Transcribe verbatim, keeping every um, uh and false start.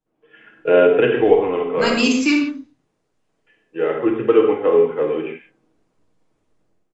Третьяков Галина Михайловна. На місці. Дякую. Цибалюк Михайло Михайлович.